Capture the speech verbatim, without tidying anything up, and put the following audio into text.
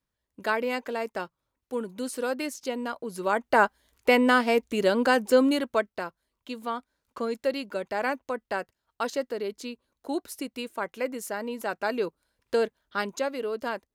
गाडयांक लायता, पूण दुसरो दीस जेन्ना उजवाडटा तेन्ना हे तिरंगा जमनीर पडटा किंवा खंय तरी गटारांत पडटात अशे तरेची खूब स्थिती फाटले दिसांनी जाताल्यो तर हांच्या विरोधात